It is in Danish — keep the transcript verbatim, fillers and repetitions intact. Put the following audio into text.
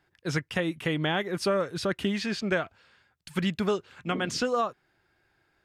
Altså, kan I, kan I mærke, at så, så er Casey sådan der... Fordi du ved, når man sidder...